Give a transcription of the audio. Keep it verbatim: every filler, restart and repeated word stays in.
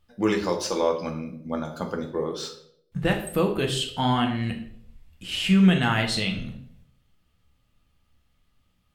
really helps a lot when, when a company grows. That focus on humanizing